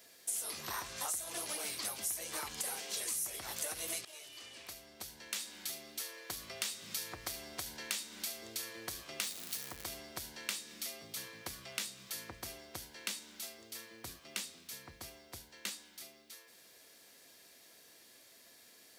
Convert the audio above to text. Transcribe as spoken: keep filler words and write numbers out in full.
So I hustle away, don't say I'm done, just say I've done it again.